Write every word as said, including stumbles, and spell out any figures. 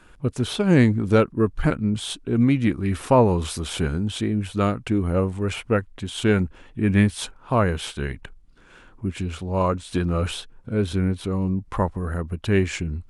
But the saying that repentance immediately follows the sin seems not to have respect to sin in its highest state, which is lodged in us as in its own proper habitation,